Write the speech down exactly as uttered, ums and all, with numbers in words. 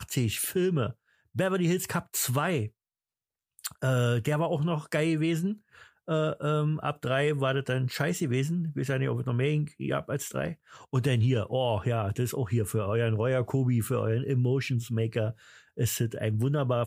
Filme. Beverly Hills Cop zwei. Äh, der war auch noch geil gewesen. Äh, ähm, ab drei war das dann scheiße gewesen. Ich weiß ja nicht, ob es noch mehr gab als drei. Und dann hier, oh ja, das ist auch hier für euren Royer Kobi, für euren Emotions Maker. Es ist ein wunderbarer